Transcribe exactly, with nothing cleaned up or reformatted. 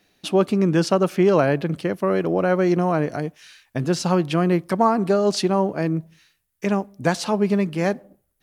was working in this other field. I didn't care for it or whatever, you know, I, I and this is how I joined it. Come on, girls, you know, and, you know, that's how we're going to get